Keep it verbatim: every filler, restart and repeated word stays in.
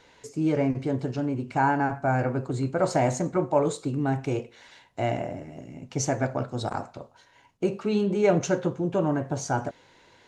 investire in piantagioni di canapa e robe così, però sai, è sempre un po' lo stigma che, eh, che serve a qualcos'altro. E quindi a un certo punto non è passata.